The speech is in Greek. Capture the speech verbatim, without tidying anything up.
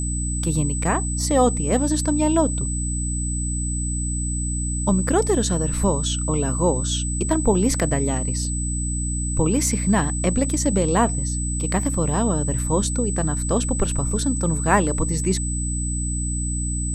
και γενικά σε ό,τι έβαζε στο μυαλό του. Ο μικρότερος αδερφός, ο Λαγός, ήταν πολύ σκανταλιάρης. Πολύ συχνά έμπλεκε σε μπελάδες και κάθε φορά ο αδερφός του ήταν αυτός που προσπαθούσε να τον βγάλει από τις δύσκολες.